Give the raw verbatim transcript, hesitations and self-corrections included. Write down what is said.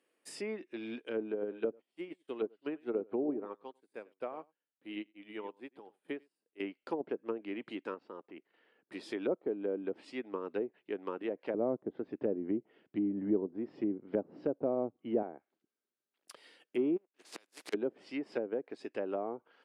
Si l'officier sur le chemin du retour, il rencontre ce serviteur, puis ils lui ont dit, ton fils est complètement guéri, puis il est en santé. Puis c'est là que l'officier demandait, il a demandé à quelle heure que ça s'était arrivé, puis ils lui ont dit, c'est vers sept heures hier. Et ça dit que l'officier savait que c'était l'heure